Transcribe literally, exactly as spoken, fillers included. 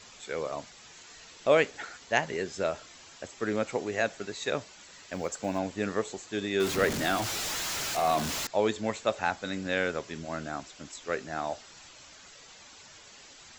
So, um, all right, that is uh, that's pretty much what we had for this show and what's going on with Universal Studios right now. Um, always more stuff happening there. There'll be more announcements right now.